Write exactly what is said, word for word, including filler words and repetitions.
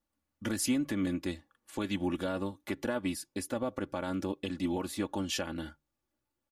Recientemente, fue divulgado que Travis estaba preparando el divorcio con Shanna.